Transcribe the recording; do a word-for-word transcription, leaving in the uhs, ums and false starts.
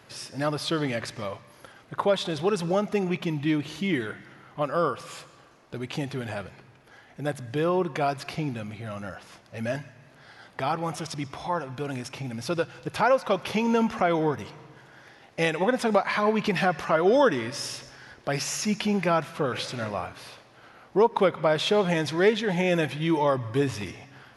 and now the Serving Expo. The question is, what is one thing we can do here on earth that we can't do in heaven? And that's build God's kingdom here on earth. Amen? God wants us to be part of building his kingdom. And so the, the title is called Kingdom Priority. And we're going to talk about how we can have priorities by seeking God first in our lives. Real quick, by a show of hands, raise your hand if you are busy.